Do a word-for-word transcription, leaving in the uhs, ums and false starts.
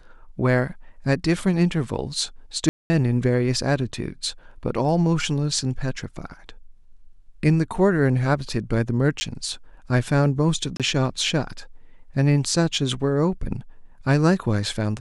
where, at different intervals, stood men in various attitudes, but all motionless and petrified. In the quarter inhabited by the merchants, I found most of the shops shut, and in such as were open, I likewise found